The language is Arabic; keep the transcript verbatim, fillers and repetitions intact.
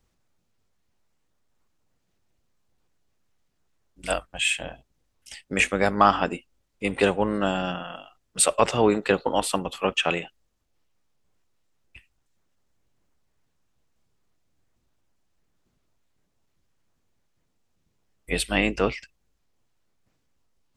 لا، مش مش مجمعها دي. يمكن اكون آه، مسقطها، ويمكن اكون اصلا ما اتفرجتش عليها. اسمها ايه انت قلت؟